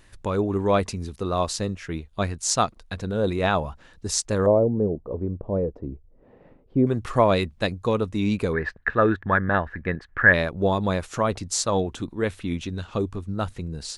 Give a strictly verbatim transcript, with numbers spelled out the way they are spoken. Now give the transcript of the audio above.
By all the writings of the last century, I had sucked at an early hour the sterile milk of impiety. Human pride, that god of the egoist, closed my mouth against prayer, while my affrighted soul took refuge in the hope of nothingness.